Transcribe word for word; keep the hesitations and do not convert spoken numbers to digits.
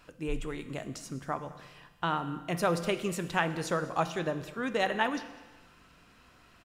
the age where you can get into some trouble. Um, and so I was taking some time to sort of usher them through that. And I was